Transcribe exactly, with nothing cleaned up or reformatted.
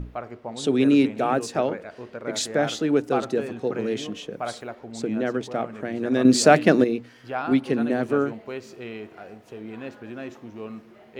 So we need God's help, especially with those difficult relationships. So never stop praying. And then secondly, we can never